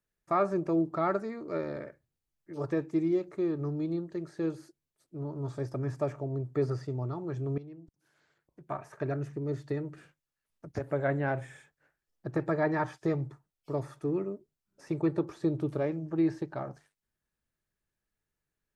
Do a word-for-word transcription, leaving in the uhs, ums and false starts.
Faz então o cardio, eh, eu até te diria que no mínimo tem que ser, não, não sei se também se estás com muito peso acima ou não, mas no mínimo, epá, se calhar nos primeiros tempos, até para ganhares, até para ganhares tempo para o futuro, cinquenta por cento do treino deveria ser cardio.